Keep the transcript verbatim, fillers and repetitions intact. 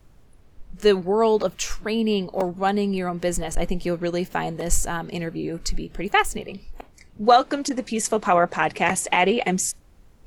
the world of training or running your own business, I think you'll really find this um, interview to be pretty fascinating. Welcome to the Peaceful Power Podcast, Addie. I'm